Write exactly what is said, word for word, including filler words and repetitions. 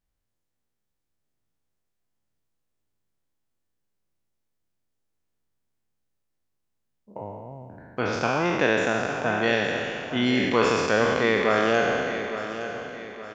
Oh, pues está muy interesante también. Y pues espero que vaya